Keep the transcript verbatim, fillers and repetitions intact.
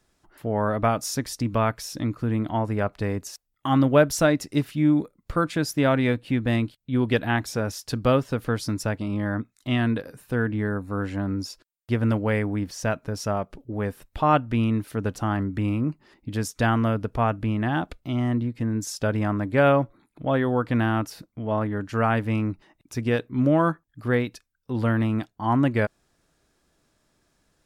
for about sixty bucks, including all the updates. On the website, if you purchase the AudioCue Bank, you will get access to both the first and second year and third year versions, given the way we've set this up with Podbean for the time being. You just download the Podbean app and you can study on the go while you're working out, while you're driving, to get more great learning on the go.